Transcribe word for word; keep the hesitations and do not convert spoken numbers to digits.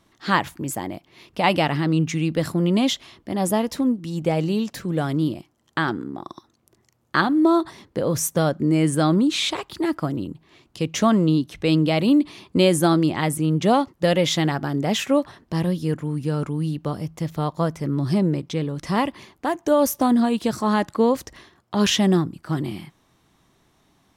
حرف میزنه که اگر همین جوری بخونینش به نظرتون بیدلیل طولانیه. اما اما به استاد نظامی شک نکنین که چون نیک بنگرین، نظامی از اینجا داره شنوندش رو برای رویارویی با اتفاقات مهم جلوتر و داستانهایی که خواهد گفت آشنا میکنه.